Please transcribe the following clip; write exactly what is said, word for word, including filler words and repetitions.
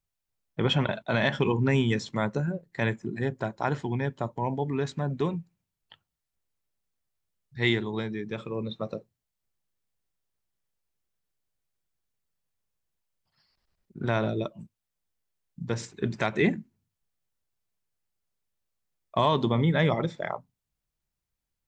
يا باشا، انا انا اخر اغنيه سمعتها كانت اللي هي بتاعت، عارف اغنيه بتاعت مروان بابلو اللي هي اسمها الدون. هي الاغنيه دي, دي اخر اغنيه سمعتها. لا لا لا. بس بتاعت ايه؟ اه دوبامين، ايوه عارفها يا عم.